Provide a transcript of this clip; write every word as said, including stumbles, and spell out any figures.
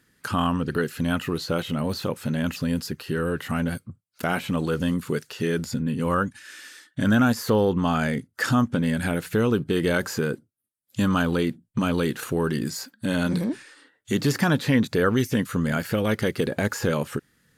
com or the great financial recession, I always felt financially insecure, trying to fashion a living with kids in New York. And then I sold my company and had a fairly big exit in my late my late forties. And mm-hmm. it just kind of changed everything for me. I felt like I could exhale for